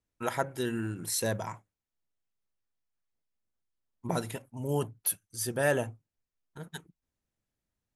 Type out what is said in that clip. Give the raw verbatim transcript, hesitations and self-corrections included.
لحد السابع. بعد كده موت، زبالة.